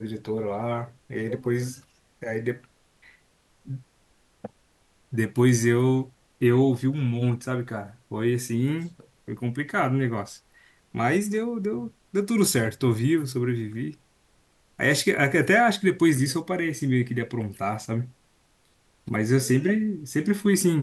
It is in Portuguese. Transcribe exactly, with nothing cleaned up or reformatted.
diretor lá. E aí depois, aí de- depois eu, eu ouvi um monte, sabe, cara? Foi assim, foi complicado o negócio. Mas deu, deu, deu tudo certo. Tô vivo, sobrevivi. Aí acho que, até acho que depois disso eu parei assim meio que de aprontar, sabe? Mas eu sempre, sempre fui assim.